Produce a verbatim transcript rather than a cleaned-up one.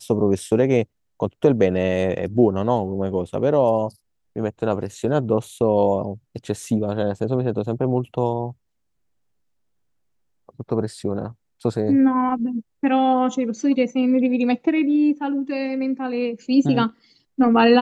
questo professore che con tutto il bene è buono, no? Come cosa, però mi mette una pressione addosso eccessiva, cioè nel senso mi sento sempre molto sotto pressione. Non so se... No, vabbè, però cioè, posso dire, se ne devi rimettere di salute mentale e Mm, fisica, non vale la